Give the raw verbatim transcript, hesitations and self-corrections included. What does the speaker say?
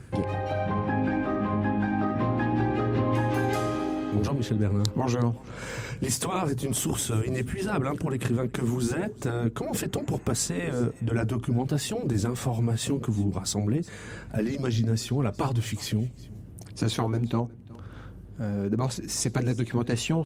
Bonjour Michel Bernard. Bonjour. L'histoire est une source inépuisable hein, pour l'écrivain que vous êtes. Euh, comment fait-on pour passer euh, de la documentation, des informations que vous rassemblez, à l'imagination, à la part de fiction? Ça se fait en même temps. Euh, D'abord, c'est pas de la documentation,